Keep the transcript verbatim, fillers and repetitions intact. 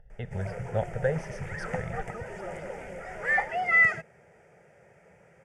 It was not the basis of his creed.